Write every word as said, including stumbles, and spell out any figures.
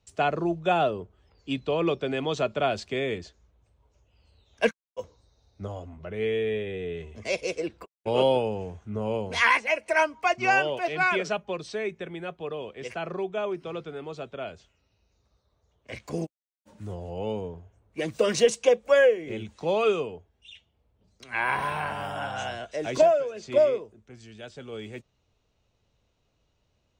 está arrugado y todo lo tenemos atrás. ¿Qué es? El c***o. No, hombre. El c***o. Oh, no. ¡Me vas a hacer trampa ya! No, empieza por C y termina por O. Está arrugado y todo lo tenemos atrás. El c***o. No. ¿Y entonces qué, pues? El codo. Ah, el Ahí codo, se, el sí, codo. Pues yo ya se lo dije.